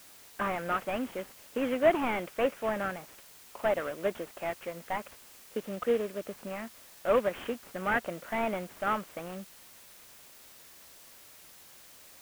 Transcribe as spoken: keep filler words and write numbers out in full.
I am not anxious. He's a good hand, faithful and honest. Quite a religious character, in fact, he concluded with a sneer. Over shoots the mark in praying and psalm singing.